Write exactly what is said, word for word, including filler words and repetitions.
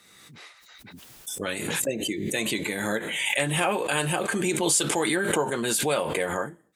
Right. Thank you. Thank you, Gerhard. And how and how can people support your program as well, Gerhard?